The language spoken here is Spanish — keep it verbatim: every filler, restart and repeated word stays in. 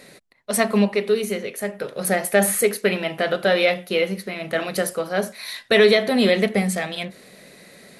O sea, como que tú dices, exacto, o sea, estás experimentando todavía, quieres experimentar muchas cosas, pero ya tu nivel de pensamiento